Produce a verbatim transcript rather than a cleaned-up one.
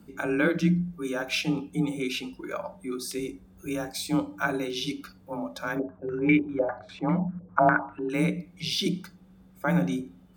Allergic reaction in Haitian Creole. You say réaction allergique. One more time. Réaction allergique. Finally,